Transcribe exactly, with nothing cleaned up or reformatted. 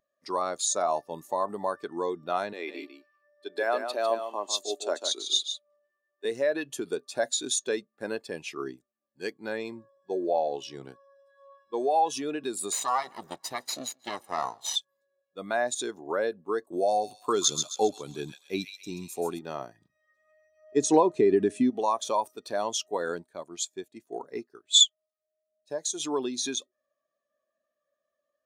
Drive south on Farm to Market Road nine eighty to downtown, downtown Huntsville, Huntsville Texas. Texas. They headed to the Texas State Penitentiary, nicknamed the Walls Unit. The Walls Unit is the site of the Texas Death House. The massive red brick walled prison opened in eighteen forty-nine. It's located a few blocks off the town square and covers fifty-four acres. Texas releases